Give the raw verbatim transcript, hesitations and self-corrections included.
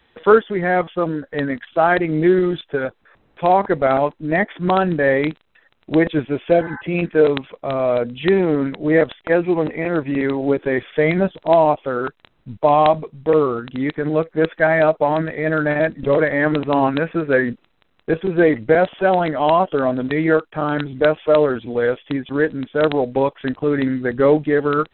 First, we have some an exciting news to talk about. Next Monday, which is the seventeenth of uh, June, we have scheduled an interview with a famous author, Bob Burg. You can look this guy up on the internet. Go to Amazon. This is a this is a best-selling author on the New York Times bestsellers list. He's written several books, including The Go-Giver,